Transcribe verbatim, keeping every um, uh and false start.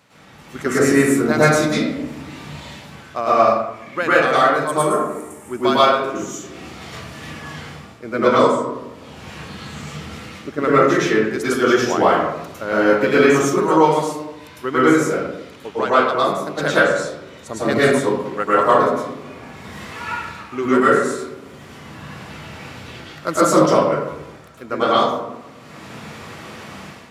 We can see the density, uh, red iron color with violet juice in the nose. We can appreciate this delicious wine. Uh, it delivers good aromas, reminiscent of ripe plums and cherries, some hints of red garnet, blueberries, and some chocolate in the mouth.